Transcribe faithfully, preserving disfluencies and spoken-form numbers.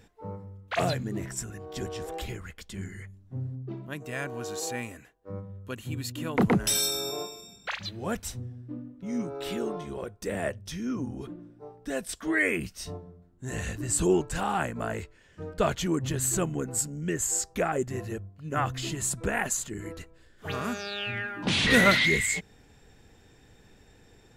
I'm an excellent judge of character. My dad was a Saiyan, but he was killed when I... What? You killed your dad too? That's great! This whole time I thought you were just someone's misguided, obnoxious bastard. Huh? Yes.